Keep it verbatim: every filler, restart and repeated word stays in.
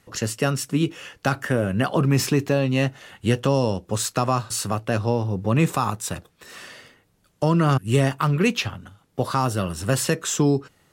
křesťanství, tak neodmyslitelně je to postava svatého Bonifáce. On je Angličan, pocházel z Wessexu,